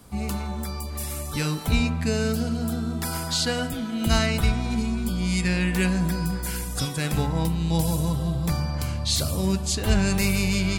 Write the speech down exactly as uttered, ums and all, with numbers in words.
有一个深爱你的人，总在默默守着你。